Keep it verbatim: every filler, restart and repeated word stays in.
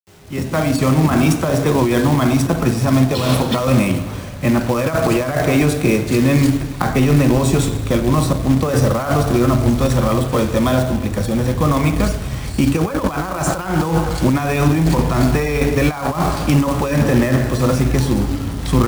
Y esta visión humanista, este gobierno humanista, precisamente va enfocado en ello, en poder apoyar a aquellos que tienen aquellos negocios que algunos a punto de cerrarlos, estuvieron a punto de cerrarlos por el tema de las complicaciones económicas y que bueno, van arrastrando una deuda importante del agua y no pueden tener pues ahora sí que su, su